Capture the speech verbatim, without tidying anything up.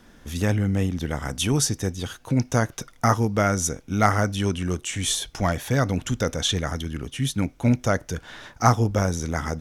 via le mail de la radio, c'est-à-dire contact arobase laradiodulotus point fr, donc tout attaché la radio du Lotus, donc contact arobase